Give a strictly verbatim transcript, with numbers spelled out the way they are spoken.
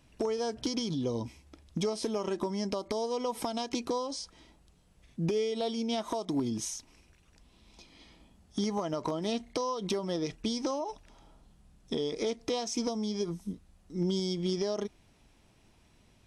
puede adquirirlo. Yo se lo recomiendo a todos los fanáticos de la línea Hot Wheels. Y bueno, con esto yo me despido. Eh, este ha sido mi, mi video.